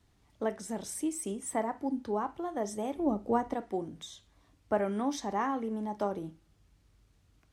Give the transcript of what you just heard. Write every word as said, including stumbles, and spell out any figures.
L'exercici serà puntuable de zero a quatre punts, però no serà eliminatori.